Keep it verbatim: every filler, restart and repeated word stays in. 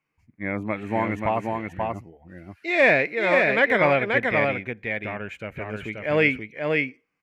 You know, as much as long yeah, as, as possible, as long as possible. You know? Yeah, you know, yeah, and I got a lot of that got a lot of good daddy daughter stuff daughter this week. Ellie, this week. Ellie